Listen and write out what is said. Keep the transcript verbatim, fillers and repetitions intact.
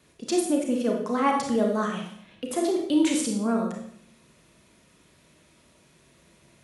It just makes me feel glad to be alive. It's such an interesting world.